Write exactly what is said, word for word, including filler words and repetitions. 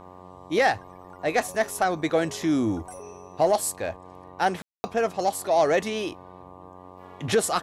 yeah, I guess next time we'll be going to Holoska. And if you've played of Holoska already, just